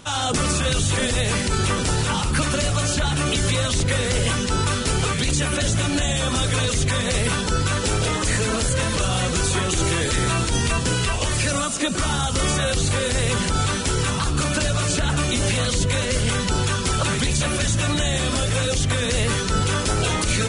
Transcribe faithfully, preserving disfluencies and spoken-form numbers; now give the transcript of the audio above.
do cešte, ako treba čak i pješke, biće fešta, nema greške, od Hrvatske pa do Češke, od Hrvatske pa do Češke, ako treba čak i pješke, biće fešta, nema greške, od